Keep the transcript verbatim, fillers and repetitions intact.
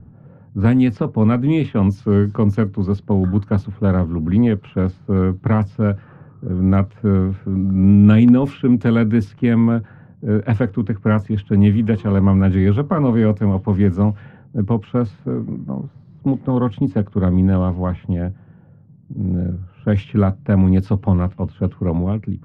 za nieco ponad miesiąc koncertu zespołu Budka Suflera w Lublinie przez pracę nad najnowszym teledyskiem. Efektu tych prac jeszcze nie widać, ale mam nadzieję, że panowie o tym opowiedzą poprzez no, smutną rocznicę, która minęła właśnie sześć lat temu, nieco ponad odszedł Romuald Lipka.